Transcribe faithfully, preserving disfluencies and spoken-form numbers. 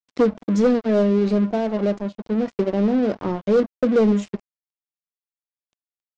que pour dire euh, j'aime pas avoir l'attention de moi, c'est vraiment un réel problème. Je